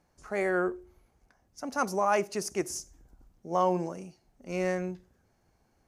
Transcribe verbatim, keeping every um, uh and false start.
prayer, sometimes life just gets lonely, and